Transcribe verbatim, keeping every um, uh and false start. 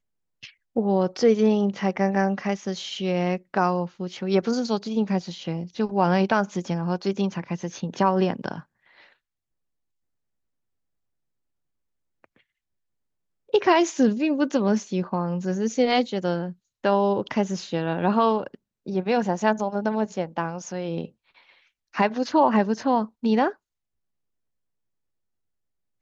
我最近才刚刚开始学高尔夫球，也不是说最近开始学，就玩了一段时间，然后最近才开始请教练的。一开始并不怎么喜欢，只是现在觉得都开始学了，然后也没有想象中的那么简单，所以还不错，还不错。你呢？